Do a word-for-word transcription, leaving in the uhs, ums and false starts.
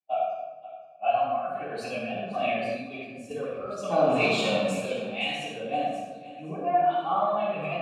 About how marketers and event planners need to consider personalization instead of massive events, and whether or not online events